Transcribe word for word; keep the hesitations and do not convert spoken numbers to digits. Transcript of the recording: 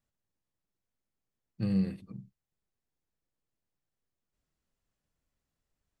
Hum.